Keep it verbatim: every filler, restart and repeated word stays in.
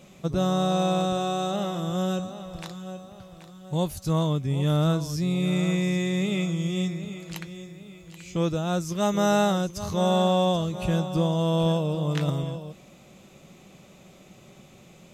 در افتادی از این شد از غمت خاک دالم